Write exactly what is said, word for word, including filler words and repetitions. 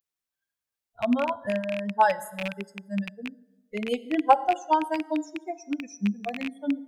Ama e, hayır, sınavda hiç izlemedim. Deneyebilirim. Hatta şu an sen konuşurken şunu düşündüm. Ben en son